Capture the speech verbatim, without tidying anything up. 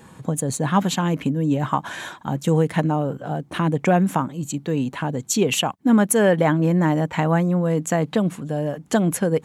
或者是哈佛商业评论也好、呃、就会看到呃他的专访以及对于他的介绍。那么这两年来的台湾因为在政府的政策的